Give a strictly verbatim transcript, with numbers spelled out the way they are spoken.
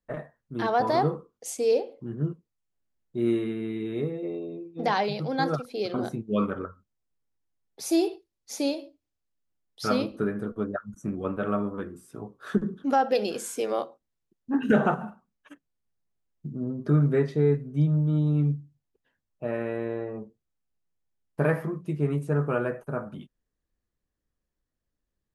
Eh, mi Avatar? ricordo. Sì. Mhm. E Dai, un altro film. Alice in Wonderland. Sì, sì, La sì, butto dentro così, Alice in Wonderland va benissimo. va benissimo. Mm, Tu invece dimmi eh, tre frutti che iniziano con la lettera B.